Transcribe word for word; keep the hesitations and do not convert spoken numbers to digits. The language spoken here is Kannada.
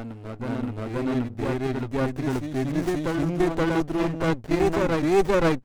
ಮಗನ ಮಗನ ಬೇರೆ ವಿದ್ಯಾರ್ಥಿಗಳು ಹಿಂದೆ ತಳ್ಳಿದ್ರು ಅಂತ ಬೇಜಾರಾಯ್ತು.